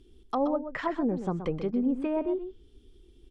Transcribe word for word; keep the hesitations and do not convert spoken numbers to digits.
Oh, a cousin or something, didn't he say, Eddie?